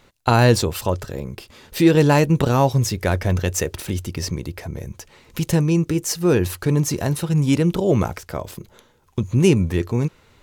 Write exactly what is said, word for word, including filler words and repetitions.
Also, Frau Drenk, für Ihre Leiden brauchen Sie gar kein rezeptpflichtiges Medikament. Vitamin B zwölf können Sie einfach in jedem Drohmarkt kaufen. Und Nebenwirkungen